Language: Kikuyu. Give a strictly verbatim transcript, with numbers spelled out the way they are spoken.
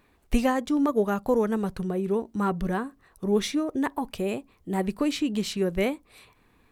Tiga Juma gũgakorwo na matu mairũ ma mbura rũciũ na oke na thikũ ici ingĩ ciothe